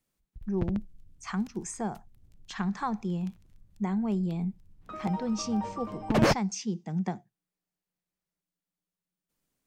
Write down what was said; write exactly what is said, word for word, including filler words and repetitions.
如藏乳色、长套蝶、阑尾炎、反钝性腹股沟疝气等等。